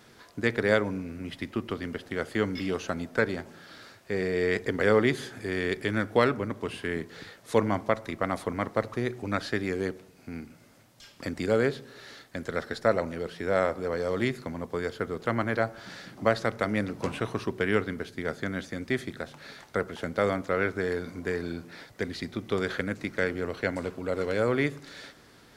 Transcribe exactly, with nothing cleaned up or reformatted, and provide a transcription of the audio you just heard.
de crear un instituto de investigación biosanitaria eh, en Valladolid, eh, en el cual bueno, pues, eh, forman parte y van a formar parte una serie de mm, entidades, entre las que está la Universidad de Valladolid, como no podía ser de otra manera. Va a estar también el Consejo Superior de Investigaciones Científicas, representado a través de, del, del Instituto de Genética y Biología Molecular de Valladolid.